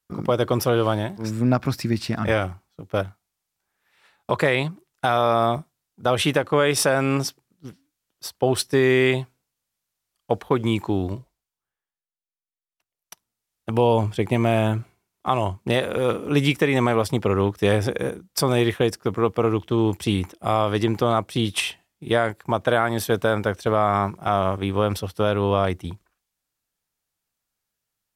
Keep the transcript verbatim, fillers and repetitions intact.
Kupujete konsolidovaně? V naprostý většině, ano. Jo, super. OK. Uh, další takovej sen spousty obchodníků, nebo řekněme, ano, je, lidí, kteří nemají vlastní produkt, je co nejrychleji k produktu přijít. A vidím to napříč jak materiálním světem, tak třeba vývojem softwaru a í té.